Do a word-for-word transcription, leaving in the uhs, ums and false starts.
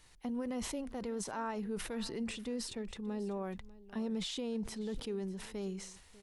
And when I think that it was I who first introduced her to my Lord, I am ashamed to look you in the face.